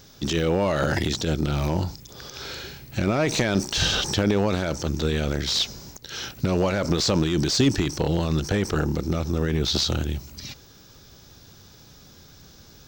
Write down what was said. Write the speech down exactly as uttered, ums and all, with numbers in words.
J O R. He's dead now. And I can't tell you what happened to the others. I know what happened to some of the U B C people on the paper, but not in the Radio Society.